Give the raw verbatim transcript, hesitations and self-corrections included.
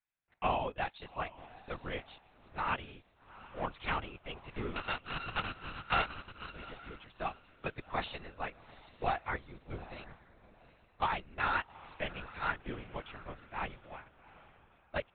Oh, that's just like the rich, snotty, Orange County thing to do. You just do it yourself. But the question is like, what are you losing by not spending time doing what you're most valuable at? Like,